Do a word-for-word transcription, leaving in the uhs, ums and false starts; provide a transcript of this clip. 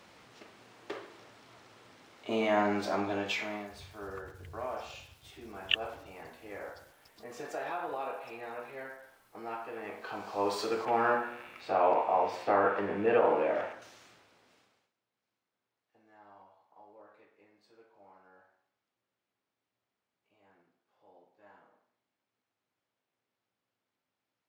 And I'm going to transfer the brush to my left hand here. And since I have a lot of paint out of here, I'm not going to come close to the corner, so I'll start in the middle there. And now I'll work it into the corner and pull down.